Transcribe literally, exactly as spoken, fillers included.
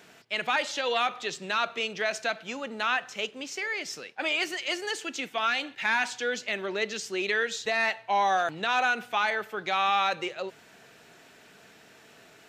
And if I show up just not being dressed up, you would not take me seriously. I mean, isn't, isn't this what you find? Pastors and religious leaders that are not on fire for God, the